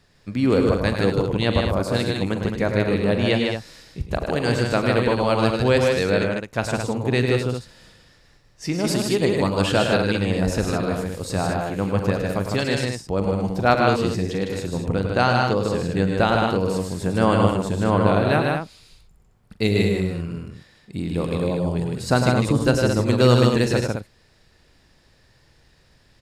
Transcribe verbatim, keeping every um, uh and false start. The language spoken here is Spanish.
en vivo, departamento de oportunidad para personas que comenten qué arreglo le haría. Está bueno, eso también lo podemos ver después, de ver casos concretos. Si no se quiere, cuando ya termine de hacer la ref, o sea, el quilombo este de refacciones, podemos mostrarlo, si ese proyecto se compró en tanto, se vendió en tanto, si funcionó, no funcionó, bla, bla, bla. Eh, y, lo, y lo vamos viendo. Santi, consultas en dos mil dos dos mil tres.